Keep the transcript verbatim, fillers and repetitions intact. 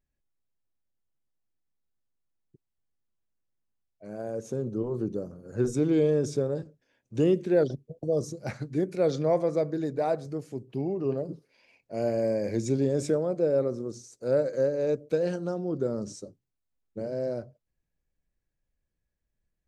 É, sem dúvida. Resiliência, né? Dentre as novas, dentre as novas habilidades do futuro, né? É, resiliência é uma delas. Você- É, é eterna mudança, né?